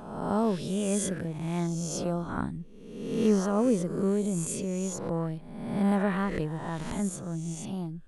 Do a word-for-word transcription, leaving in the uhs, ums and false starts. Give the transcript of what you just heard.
Oh, he is a good man, this Johann. He was always a good and serious boy, and never happy without a pencil in his hand.